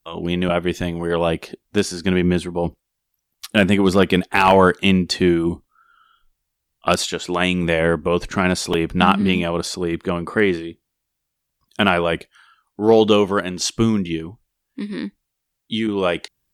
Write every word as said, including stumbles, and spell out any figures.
we knew everything. We were like, this is going to be miserable. And I think it was like an hour into us just laying there, both trying to sleep, not mm-hmm. being able to sleep, going crazy. And I like rolled over and spooned you. Mm-hmm. You like